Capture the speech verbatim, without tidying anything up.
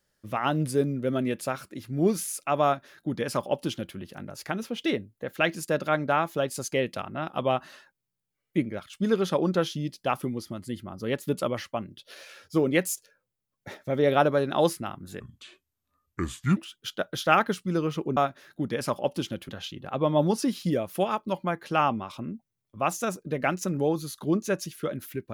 Wahnsinn, wenn man jetzt sagt, ich muss, aber gut, der ist auch optisch natürlich anders. Ich kann es verstehen. Der, vielleicht ist der Drang da, vielleicht ist das Geld da, ne? Aber wie gesagt, spielerischer Unterschied, dafür muss man es nicht machen. So, jetzt wird es aber spannend. So, und jetzt, weil wir ja gerade bei den Ausnahmen sind. Es gibt sta- starke spielerische Unterschiede. Gut, der ist auch optisch natürlich Unterschiede. Aber man muss sich hier vorab nochmal klar machen, was das der Guns N' Roses grundsätzlich für ein Flipper